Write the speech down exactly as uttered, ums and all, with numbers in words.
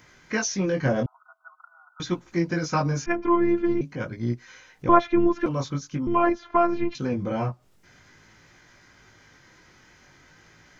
Porque assim, né, cara? Por isso que eu fiquei interessado nesse retrowave aí, cara. Que eu acho que música é uma das coisas que mais faz a gente lembrar